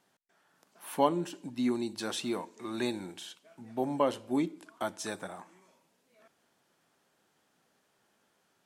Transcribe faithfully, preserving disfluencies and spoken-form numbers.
Fonts d'ionització, lents, bombes buit, etcètera.